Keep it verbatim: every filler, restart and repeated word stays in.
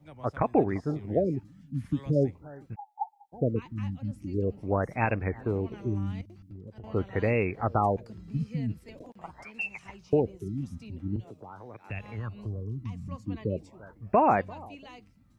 a couple reasons. One, because some of with what Adam has showed in the episode today about that amp. But